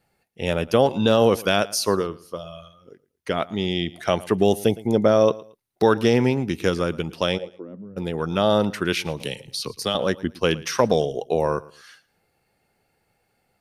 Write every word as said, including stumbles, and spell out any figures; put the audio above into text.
And I don't know if that sort of uh, got me comfortable thinking about board gaming, because I'd been playing forever and they were non-traditional games. So it's not like we played Trouble or